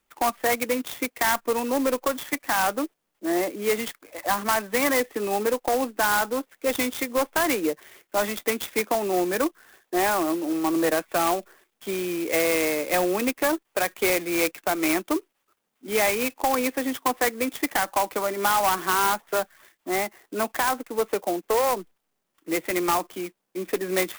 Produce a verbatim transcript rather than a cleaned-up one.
consegue identificar por um número codificado, né, e a gente armazena esse número com os dados que a gente gostaria. Então, a gente identifica um número, né, uma numeração que é, é única para aquele equipamento, e aí, com isso, a gente consegue identificar qual que é o animal, a raça, né. No caso que você contou, desse animal que, infelizmente,